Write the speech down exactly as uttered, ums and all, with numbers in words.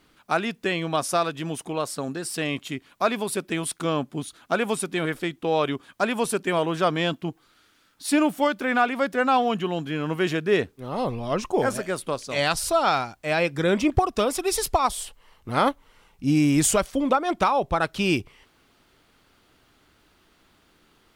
Ali tem uma sala de musculação decente, ali você tem os campos, ali você tem o refeitório, ali você tem o alojamento. Se não for treinar ali, vai treinar onde o Londrina? No V G D? Não, lógico. Essa é, que é a situação. Essa é a grande importância desse espaço, né? E isso é fundamental para que